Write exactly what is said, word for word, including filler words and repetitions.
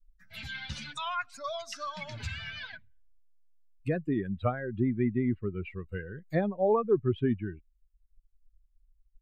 AutoZone. Get the entire D V D for this repair and all other procedures.